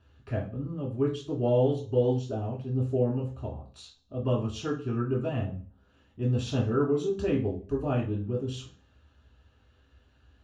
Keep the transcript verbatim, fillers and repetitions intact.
cabin of which the walls bulged out in the form of cots above a circular divan. In the center was a table provided with a